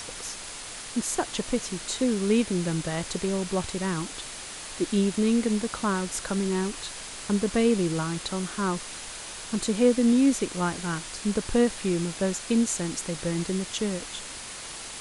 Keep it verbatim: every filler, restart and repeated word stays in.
And such a pity too, leaving them there to be all blotted out, the evening and the clouds coming out, and the Bailey light on Howth, and to hear the music like that, and the perfume of those incense they burned in the church.